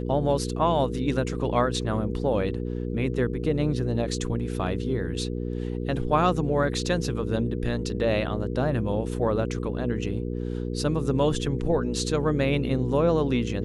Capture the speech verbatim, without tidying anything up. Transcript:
Almost all the electrical arts now employed made their beginnings in the next twenty-five years, and while the more extensive of them depend today on the dynamo for electrical energy, some of the most important still remain in loyal allegiance